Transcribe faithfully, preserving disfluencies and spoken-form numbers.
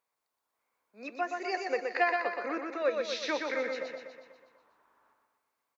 Непосредственно Капа крутой, еще круче.